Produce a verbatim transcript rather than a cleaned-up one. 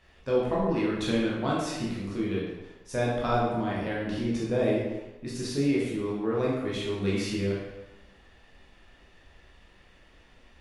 They'll probably return at once, he concluded. Sad part of my errand here today is to see if you will relinquish your lease here.